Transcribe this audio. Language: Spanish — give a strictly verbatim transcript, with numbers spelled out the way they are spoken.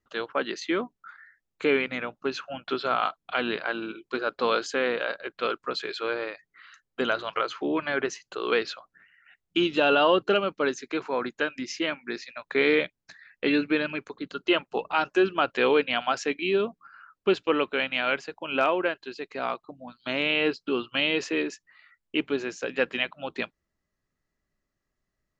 Mateo falleció, que vinieron pues juntos a, al, al, pues a todo ese, a todo el proceso de, de las honras fúnebres y todo eso. Y ya la otra me parece que fue ahorita en diciembre, sino que ellos vienen muy poquito tiempo. Antes Mateo venía más seguido, pues por lo que venía a verse con Laura, entonces se quedaba como un mes, dos meses, y pues esta- ya tenía como tiempo